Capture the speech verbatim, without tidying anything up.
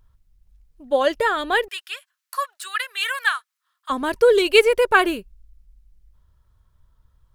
বলটা আমার দিকে খুব জোরে মেরো না। আমার তো লেগে যেতে পারে।